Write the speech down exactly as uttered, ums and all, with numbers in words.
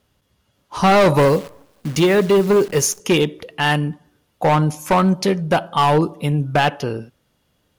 However, Daredevil escaped and confronted the Owl in battle.